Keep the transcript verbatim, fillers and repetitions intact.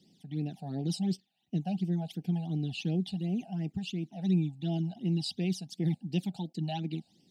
for doing that for our listeners. And thank you very much for coming on the show today. I appreciate everything you've done in this space. It's very difficult to navigate